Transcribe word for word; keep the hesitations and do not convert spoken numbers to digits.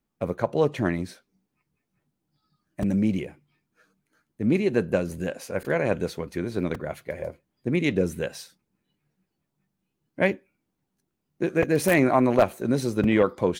of a couple of attorneys and the media. The media that does this. I forgot I had this one too. This is another graphic I have. The media does this. Right? They're saying on the left, and this is the New York Post